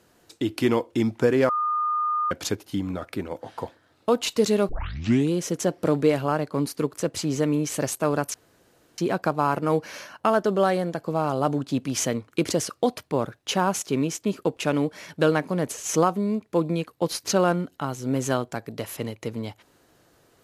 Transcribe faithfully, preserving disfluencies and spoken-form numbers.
I kino Imperial předtím na kino Oko. O čtyři roky sice proběhla rekonstrukce přízemí s restaurací a kavárnou, ale to byla jen taková labutí píseň. I přes odpor části místních občanů byl nakonec slavný podnik odstřelen a zmizel tak definitivně.